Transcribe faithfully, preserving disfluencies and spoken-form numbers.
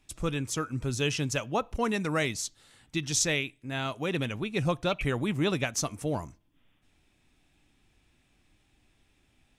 put in certain positions. At what point in the race did you say, now, wait a minute, if we get hooked up here, we've really got something for them?